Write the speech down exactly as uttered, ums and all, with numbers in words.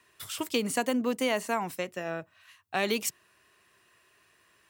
Je trouve qu'il y a une certaine beauté à ça, en fait. Euh, à l'ex-